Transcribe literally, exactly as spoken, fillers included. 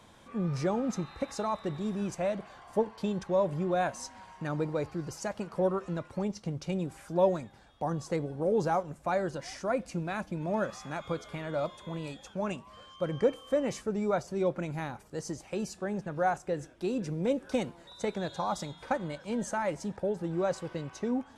Jones, who picks it off the D B's head, fourteen twelve U S. Now midway through the second quarter and the points continue flowing. Barnstable rolls out and fires a strike to Matthew Morris, and that puts Canada up twenty-eight twenty. But a good finish for the U S to the opening half. This is Hay Springs, Nebraska's Gage Mintkin taking the toss and cutting it inside as he pulls the U S within two